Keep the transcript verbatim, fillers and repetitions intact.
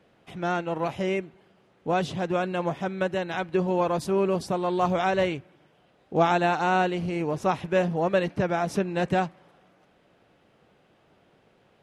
الرحمن الرحيم، وأشهد أن محمدًا عبده ورسوله صلى الله عليه وعلى آله وصحبه ومن اتبع سنته